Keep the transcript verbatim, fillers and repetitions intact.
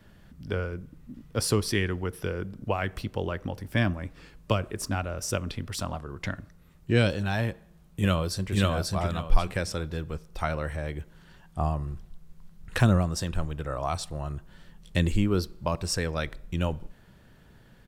the associated with the why people like multifamily, but it's not a seventeen percent levered return. Yeah, and I, you know, it's interesting. You know, it's on a podcast that I did with Tyler Haig, um, kind of around the same time we did our last one, and he was about to say, like, you know,